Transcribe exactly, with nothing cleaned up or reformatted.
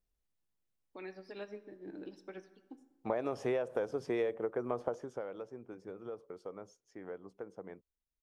Con eso sé las intenciones de las personas. Bueno, sí, hasta eso sí, eh, creo que es más fácil saber las intenciones de las personas si ves los pensamientos.